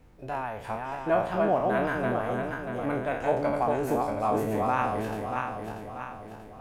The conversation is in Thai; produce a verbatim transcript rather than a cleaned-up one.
ได้ครับแล้วทั้งหมดนั้นมันกระทบกับความรู้สึกของเราอย่างไรบ้าง